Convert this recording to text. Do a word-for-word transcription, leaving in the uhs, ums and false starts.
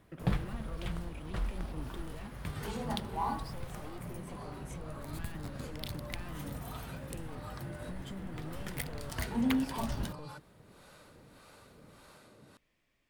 romano, es muy rica en cultura. ¿Ella es natural? Entonces ahí tienes el Coliseo Romano, el Vaticano, eh, muchos monumentos.